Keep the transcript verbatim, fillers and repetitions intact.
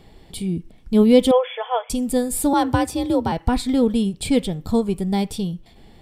据纽约州十号新增四万八千六百八十六例确诊 COVID 十九，